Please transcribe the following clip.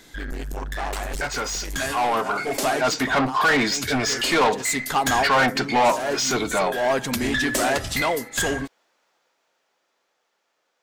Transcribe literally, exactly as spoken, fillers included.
Yes, however, has become crazed and is killed trying to blow up the Citadel.